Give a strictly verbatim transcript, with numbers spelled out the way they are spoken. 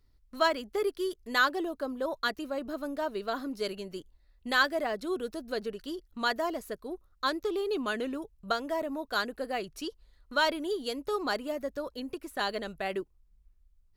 వారిద్దరికీ నాగలోకంలో అతివైభవంగా వివాహం జరిగింది. నాగరాజు ఋతుధ్వజుడికి మదాలసకు అంతులేని మణులూ, బంగారమూ కానుకగా ఇచ్చి, వారిని ఎంతో మర్యాదతో ఇంటికి సాగనంపాడు.